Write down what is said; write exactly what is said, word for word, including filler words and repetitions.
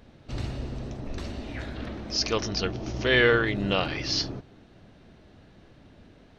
Skeletons are very nice.